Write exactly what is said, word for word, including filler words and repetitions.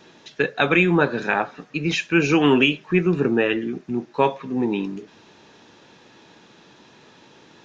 Abriu uma garrafa e despejou um líquido vermelho no copo do menino.